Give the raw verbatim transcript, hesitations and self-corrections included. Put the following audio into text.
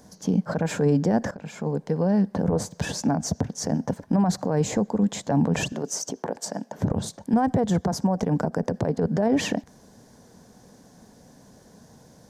Хорошо едят, хорошо выпивают, рост шестнадцать процентов. Но Москва еще круче, там больше двадцать процентов роста. Но опять же посмотрим, как это пойдет дальше.